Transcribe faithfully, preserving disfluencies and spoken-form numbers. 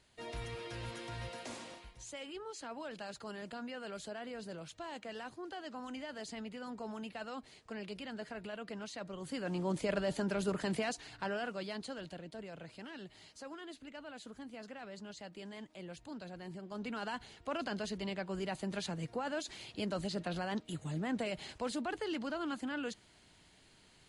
Seguimos a vueltas con el cambio de los horarios de los P A C. La Junta de Comunidades ha emitido un comunicado con el que quieren dejar claro que no se ha producido ningún cierre de centros de urgencias a lo largo y ancho del territorio regional. Según han explicado, las urgencias graves no se atienden en los puntos de atención continuada, por lo tanto se tiene que acudir a centros adecuados y entonces se trasladan igualmente. Por su parte, el diputado nacional Luis